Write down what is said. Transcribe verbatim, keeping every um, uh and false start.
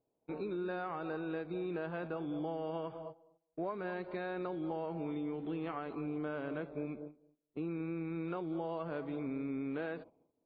إلا على الذين هدى الله وما كان الله ليضيع إيمانكم إن الله بالناس